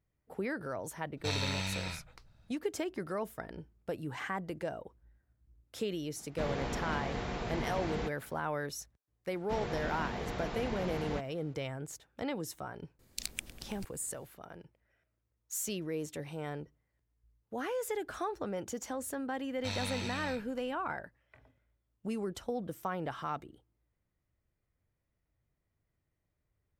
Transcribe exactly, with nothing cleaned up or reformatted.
Queer girls had to go to the mixers. You could take your girlfriend, but you had to go. Katie used to go in a tie, and Elle would wear flowers. They rolled their eyes, but they went anyway and danced, and it was fun. Camp was so fun. C raised her hand. Why is it a compliment to tell somebody that it doesn't matter who they are? We were told to find a hobby.